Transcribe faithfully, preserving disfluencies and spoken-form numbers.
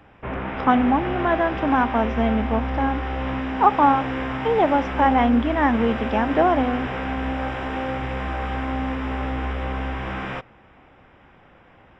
خانوما می اومدن تو مغازه میگفتن آقا این لباس پلنگی رنگای دیگه هم داره؟